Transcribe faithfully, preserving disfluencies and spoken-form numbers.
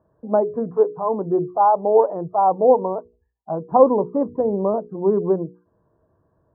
Make two trips home and did five more and five more months, a total of fifteen months, and we've been